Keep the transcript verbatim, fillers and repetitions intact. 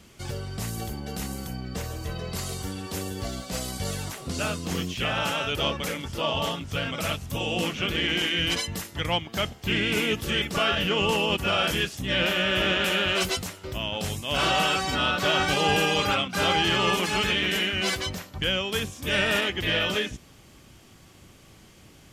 Зазвучат добрым солнцем разбужены, громко птицы поют о весне. А у нас над Амуром завьюжили белый снег, белый снег.